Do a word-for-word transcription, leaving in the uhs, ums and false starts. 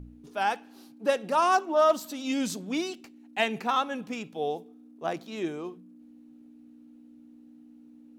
The fact that God loves to use weak and common people like you